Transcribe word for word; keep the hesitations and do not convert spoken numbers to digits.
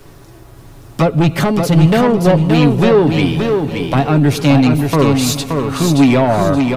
But we come but to we know come what to we, know will, what we will be by understanding, by understanding first, first who we are